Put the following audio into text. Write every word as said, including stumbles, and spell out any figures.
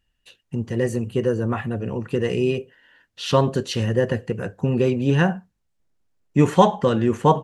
انت لازم كده زي ما احنا بنقول كده ايه، شنطة شهاداتك تبقى تكون جاي بيها. يفضل يفضل